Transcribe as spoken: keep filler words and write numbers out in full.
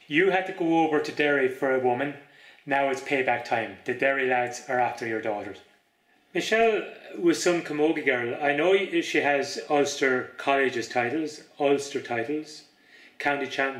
You had to go over to Derry for a woman. Now it's payback time. The Derry lads are after your daughters. Michelle was some camogie girl. I know she has Ulster College's titles, Ulster titles, county champion.